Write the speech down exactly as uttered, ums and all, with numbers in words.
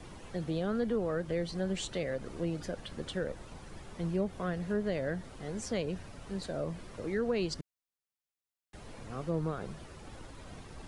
And beyond the door, there's another stair that leads up to the turret. And you'll find her there, and safe, and so, go your ways now. And I'll go mine.